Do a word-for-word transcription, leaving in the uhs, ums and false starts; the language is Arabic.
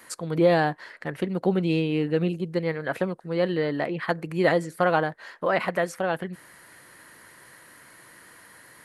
كوميديا. كان فيلم كوميدي جميل جدا، يعني من الافلام الكوميديه اللي اللي اي حد جديد عايز يتفرج على، او اي حد عايز يتفرج على فيلم